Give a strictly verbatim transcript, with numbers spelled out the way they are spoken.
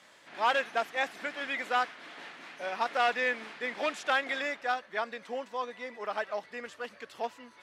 Gerade das erste Viertel, wie gesagt, hat da den, den Grundstein gelegt. Ja. Wir haben den Ton vorgegeben oder halt auch dementsprechend getroffen.